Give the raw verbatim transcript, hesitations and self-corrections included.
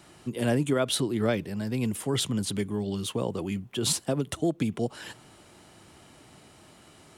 And I think you're absolutely right. And I think enforcement is a big role as well, that we just haven't told people